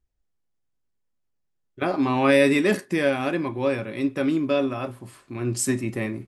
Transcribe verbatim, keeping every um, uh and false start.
لا، ما هو هي دي الاخت يا هاري ماجواير. انت مين بقى اللي عارفه في مان سيتي تاني؟